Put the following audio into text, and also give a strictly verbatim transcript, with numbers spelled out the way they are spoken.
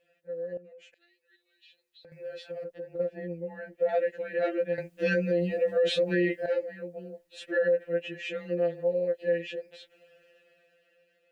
This has been nothing more emphatically evident than the universally amiable spirit which is shown on all occasions.